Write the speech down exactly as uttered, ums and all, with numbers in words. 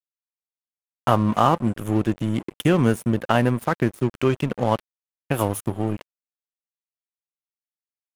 Am Abend wurde die Kirmes mit einem Fackelzug durch den Ort herausgeholt.